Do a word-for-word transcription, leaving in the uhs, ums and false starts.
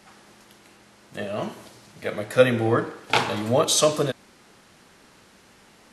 Now, I've got my cutting board. Now you want something